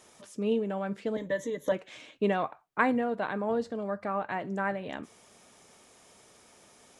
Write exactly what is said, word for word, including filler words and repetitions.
It's me, you know, I'm feeling busy. It's like, you know, I know that I'm always gonna work out at nine a m.